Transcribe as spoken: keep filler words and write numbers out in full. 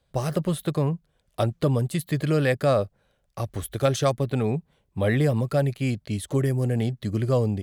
పాత పుస్తకం అంత మంచి స్థితిలో లేక ఆ పుస్తకాల షాపతను మళ్ళీ అమ్మకానికి తీసుకోడేమోనని దిగులుగా ఉంది.